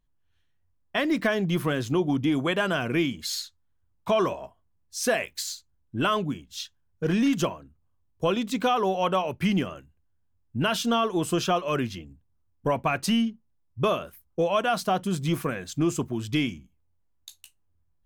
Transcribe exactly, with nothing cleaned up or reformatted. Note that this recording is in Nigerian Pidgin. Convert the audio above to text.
Any kind difference no go dey whether na race, color, sex, language, religion, political or other opinion, national or social origin, property, birth, or other status difference no suppose dey.